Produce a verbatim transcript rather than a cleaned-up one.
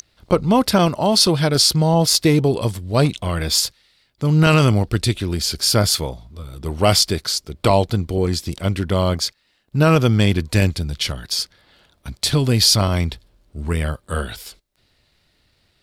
But Motown also had a small stable of white artists, though none of them were particularly successful. The, the Rustics, the Dalton Boys, the Underdogs, none of them made a dent in the charts until they signed Rare Earth.